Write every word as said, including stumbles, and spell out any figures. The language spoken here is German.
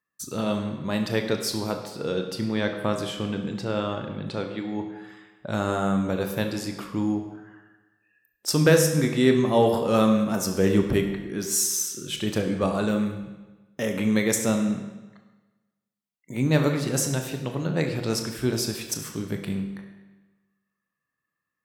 Ähm, mein Take dazu hat äh, Timo ja quasi schon im, Inter, im Interview ähm, bei der Fantasy Crew zum Besten gegeben. Auch, ähm, also Value Pick ist, steht ja über allem. Er ging mir gestern, ging der wirklich erst in der vierten Runde weg? Ich hatte das Gefühl, dass er viel zu früh wegging.